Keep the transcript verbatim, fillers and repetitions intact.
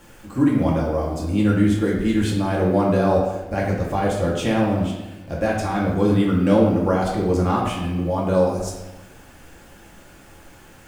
recruiting Wan'Dale Robinson. He introduced Greg Peterson and I to Wan'Dale back at the five-star challenge. At that time, it wasn't even known Nebraska was an option, and Wan'Dale has